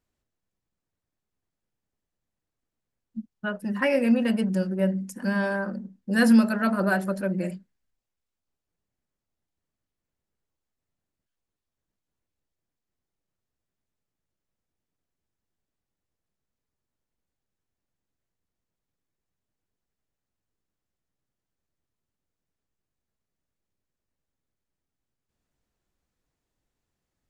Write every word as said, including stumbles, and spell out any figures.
كانت حاجة جميلة جدا بجد. أنا لازم أجربها بقى الفترة الجاية.